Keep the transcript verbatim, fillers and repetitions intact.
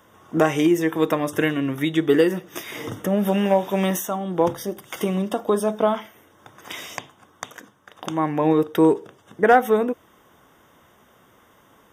da Razer que eu vou estar mostrando no vídeo, beleza? Então vamos logo começar o unboxing, que tem muita coisa pra... Com uma mão eu tô gravando.